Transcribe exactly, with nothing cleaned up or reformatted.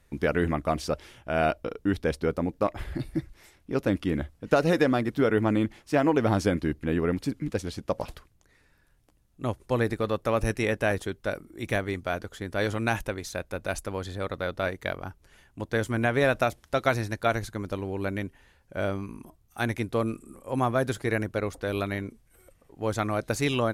ryhmän kanssa ää, yhteistyötä, mutta jotenkin. Tämä Hetemäenkin työryhmä, niin sehän oli vähän sen tyyppinen juuri, mutta sit, mitä sille sitten tapahtuu? No, poliitikot ottavat heti etäisyyttä ikäviin päätöksiin, tai jos on nähtävissä, että tästä voisi seurata jotain ikävää. Mutta jos mennään vielä taas takaisin sinne kahdeksankymmentäluvulle, niin äm, ainakin tuon oman väitöskirjani perusteella, niin voi sanoa, että silloin